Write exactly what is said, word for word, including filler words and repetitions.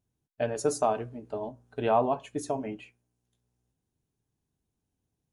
É necessário, então, criá-lo artificialmente.